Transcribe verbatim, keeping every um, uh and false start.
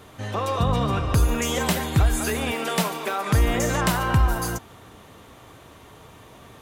दुनिया हसीनों का मेला।